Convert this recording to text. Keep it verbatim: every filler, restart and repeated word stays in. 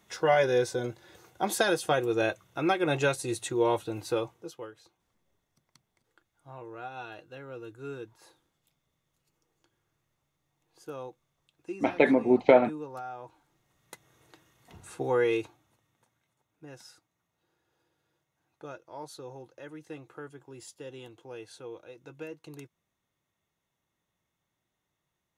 try this, and I'm satisfied with that. I'm not going to adjust these too often, so this works. Alright, there are the goods. So, these actually do allow for a miss, but also hold everything perfectly steady in place, so I, the bed can be